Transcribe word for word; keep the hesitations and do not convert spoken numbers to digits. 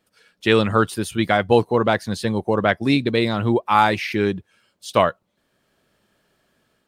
Jalen Hurts this week. I have both quarterbacks in a single quarterback league, debating on who I should start.